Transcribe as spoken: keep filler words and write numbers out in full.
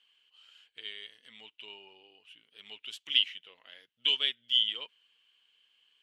è, è, molto, è molto esplicito, eh, dove è Dio,